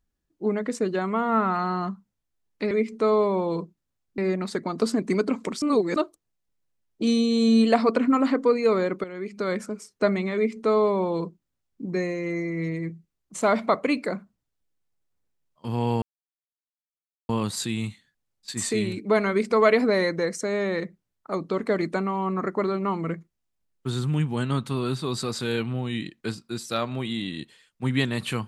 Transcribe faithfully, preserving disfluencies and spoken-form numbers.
Una que se llama, he visto eh, no sé cuántos centímetros por segundo. Y las otras no las he podido ver, pero he visto esas. También he visto de, ¿sabes? Paprika. Oh, oh, sí, sí, sí. Sí, bueno, he visto varias de, de ese autor que ahorita no, no recuerdo el nombre. Pues es muy bueno todo eso, o sea, se ve muy, es- está muy, muy bien hecho.